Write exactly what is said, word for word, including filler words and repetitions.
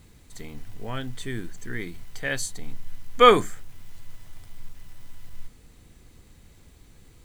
One, two, three, testing. Boof!